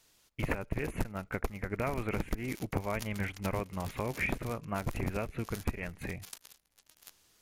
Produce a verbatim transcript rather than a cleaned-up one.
И, соответственно, как никогда возросли упования международного сообщества на активизацию Конференции.